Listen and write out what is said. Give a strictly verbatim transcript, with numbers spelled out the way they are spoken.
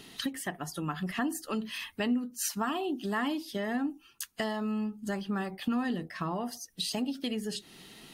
Trickset, was du machen kannst. Und wenn du zwei gleiche, ähm, sag ich mal, Knäule kaufst, schenke ich dir dieses